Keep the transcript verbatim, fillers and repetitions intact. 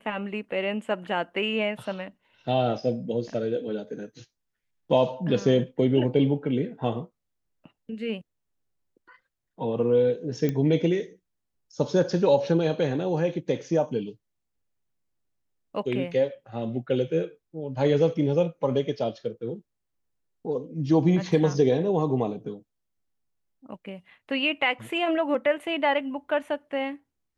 Family parents सब जाते ही है इस समय। हाँ, सब बहुत सारे हो जाते रहते हैं। तो आप जैसे हाँ कोई भी होटल बुक कर लिए। हाँ हाँ। जी। और जैसे घूमने के लिए सबसे अच्छे जो ऑप्शन है यहाँ पे है ना, वो है कि टैक्सी आप ले लो। कोई भी ओके। कैब हाँ बुक कर लेते हैं। वो ढाई हजार तीन हजार पर डे के चार्ज करते हो, और जो भी फेमस अच्छा। जगह है ना वहाँ घुमा लेते हो। ओके, तो ये टैक्सी हम लोग होटल से ही डायरेक्ट बुक कर सकते हैं?